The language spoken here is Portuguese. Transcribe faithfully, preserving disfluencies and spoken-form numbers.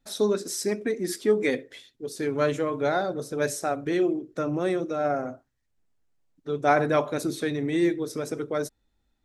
solu- sempre skill gap. Você vai jogar, você vai saber o tamanho da, do- da área de alcance do seu inimigo, você vai saber quais